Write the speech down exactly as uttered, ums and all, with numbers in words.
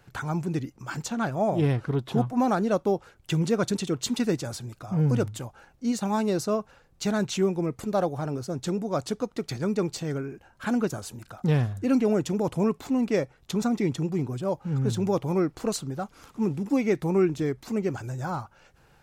당한 분들이 많잖아요. 예, 그렇죠. 그것뿐만 아니라 또 경제가 전체적으로 침체되어 있지 않습니까? 음. 어렵죠. 이 상황에서 재난지원금을 푼다라고 하는 것은 정부가 적극적 재정정책을 하는 거지 않습니까? 예. 이런 경우에 정부가 돈을 푸는 게 정상적인 정부인 거죠. 음. 그래서 정부가 돈을 풀었습니다. 그러면 누구에게 돈을 이제 푸는 게 맞느냐?